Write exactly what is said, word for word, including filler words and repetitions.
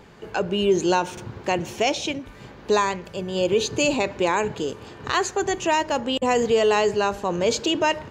Abir's love confession plan in Ye Rishte Hai Pyar Ke. As per the track, Abir has realized love for Mishti, but